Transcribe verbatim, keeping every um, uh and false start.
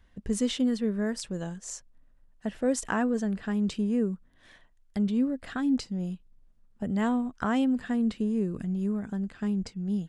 The position is reversed with us. At first I was unkind to you, and you were kind to me, but now I am kind to you, and you are unkind to me.